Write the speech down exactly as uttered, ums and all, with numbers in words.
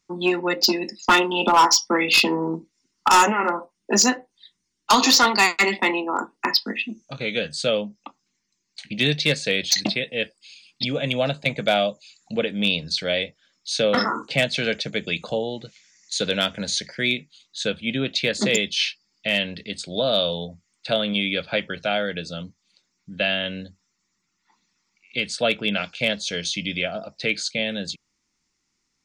you would do the fine needle aspiration. Uh, no, no. Is it ultrasound guided fine needle aspiration? Okay, good. So you do the T S H. The T- if you and you want to think about what it means, right? So uh-huh. cancers are typically cold, so they're not going to secrete. So if you do a T S H mm-hmm. and it's low, telling you you have hyperthyroidism, then it's likely not cancer. So you do the uptake scan as